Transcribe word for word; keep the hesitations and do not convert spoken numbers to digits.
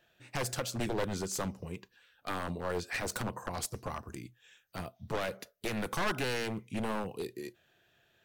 has touched League of Legends at some point, um, or has, has come across the property. Uh, but in the card game, you know, it,